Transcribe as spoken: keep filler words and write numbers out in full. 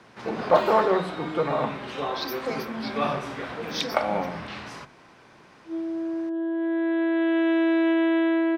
Patagon skuptona. Wszystko jest możliwe. Wszystko.